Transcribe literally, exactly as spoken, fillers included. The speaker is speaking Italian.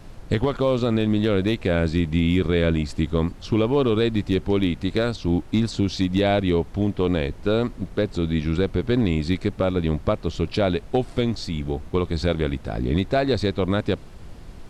e qualcosa nel migliore dei casi di irrealistico. Su lavoro, redditi e politica, su il sussidiario punto net, il pezzo di Giuseppe Pennisi che parla di un patto sociale offensivo, quello che serve all'Italia. In Italia si è tornati a